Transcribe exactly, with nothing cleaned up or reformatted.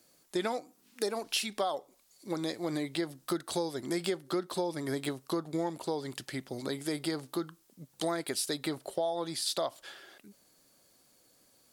They don't they don't cheap out when they when they give good clothing. They give good clothing. They give good warm clothing to people. They they give good blankets. They give quality stuff.